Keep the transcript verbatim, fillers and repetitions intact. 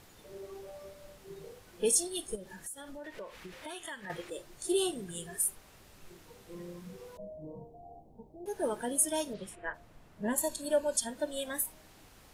レジン液をたくさん盛ると立体感が出て綺麗に見えます。ここだと分かりづらいのですが、紫色もちゃんと見えます。